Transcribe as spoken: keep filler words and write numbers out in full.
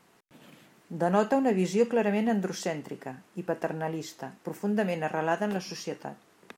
Denota una visió clarament androcèntrica i paternalista, profundament arrelada en la societat.